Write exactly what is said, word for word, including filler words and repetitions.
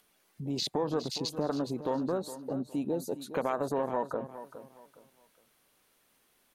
Disposa de cisternes i tombes antigues excavades a la roca.